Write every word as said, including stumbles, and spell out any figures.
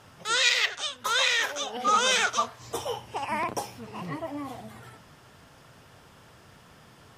Ara na, ara na.